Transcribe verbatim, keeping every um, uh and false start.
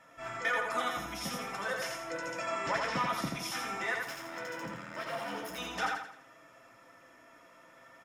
Middle class be shooting clips. Why your mama should be shooting dips? Why the whole team got